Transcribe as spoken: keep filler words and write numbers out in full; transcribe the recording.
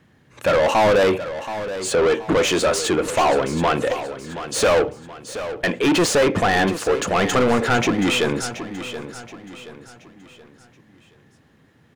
federal holiday, so it pushes us to the following Monday. So an H S A plan for twenty twenty-one contributions